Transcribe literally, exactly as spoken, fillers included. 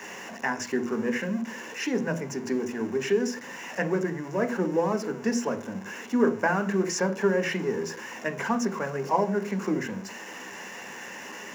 ask your permission. She has nothing to do with your wishes, and whether you like her laws or dislike them, you are bound to accept her as she is, and consequently all her conclusions.